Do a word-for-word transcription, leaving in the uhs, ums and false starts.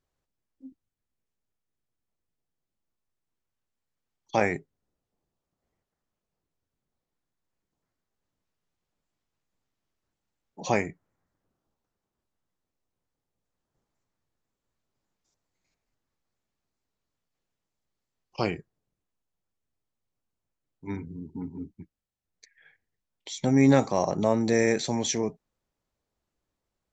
はい。はい。はい。うん、うん、うん、うん。ちなみになんか、なんでその仕事、